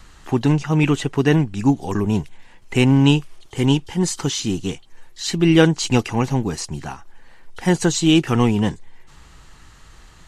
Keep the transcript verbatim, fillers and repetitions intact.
부등 혐의로 체포된 미국 언론인 데니, 데니 펜스터 씨에게 십일 년 징역형을 선고했습니다. 펜스터 씨의 변호인은